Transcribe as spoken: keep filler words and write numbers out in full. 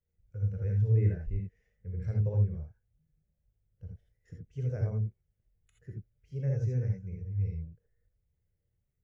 เออแต่ก็ยังโชคดีแหละที่ยังเป็นขั้นต้นอยู่อะแต่คือพี่เข้าใจว่าคือพี่น่าจะเชื่อในสิ่งที่พี่เพลง